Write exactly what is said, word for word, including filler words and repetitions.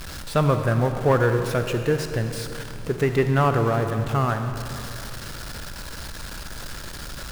Some of them were quartered at such a distance that they did not arrive in time.